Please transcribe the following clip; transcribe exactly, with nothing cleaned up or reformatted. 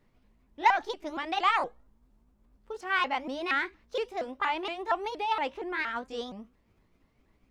เลิกคิดถึงมันได้แล้วผู้ชายแบบนี้นะคิดถึงไปไม่เขาไม่ได้อะไรขึ้นมาเอาจริง